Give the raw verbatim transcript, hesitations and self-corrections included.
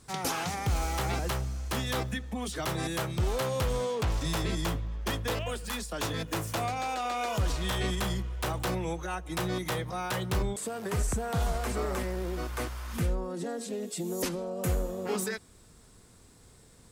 E eu te busco à meia-noite, e depois disso a gente foge pra algum lugar que ninguém vai. No sua mensagem, que hoje a gente não volta. Você